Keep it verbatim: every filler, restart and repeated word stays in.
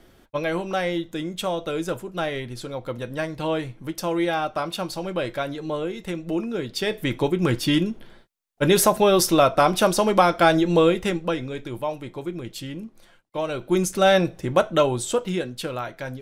Và ngày hôm nay tính cho tới giờ phút này thì Xuân Ngọc cập nhật nhanh thôi. Victoria tám trăm sáu mươi bảy ca nhiễm mới, thêm bốn người chết vì Covid mười chín. Ở New South Wales là tám trăm sáu mươi ba ca nhiễm mới, thêm bảy người tử vong vì Covid mười chín. Còn ở Queensland thì bắt đầu xuất hiện trở lại ca nhiễm